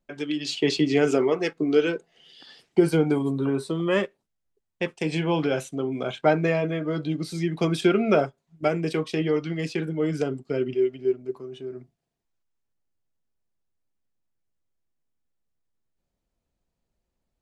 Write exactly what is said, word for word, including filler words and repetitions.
bir ilişki yaşayacağın zaman hep bunları göz önünde bulunduruyorsun ve hep tecrübe oluyor aslında bunlar. Ben de yani böyle duygusuz gibi konuşuyorum da ben de çok şey gördüm geçirdim, o yüzden bu kadar biliyorum, biliyorum da konuşuyorum.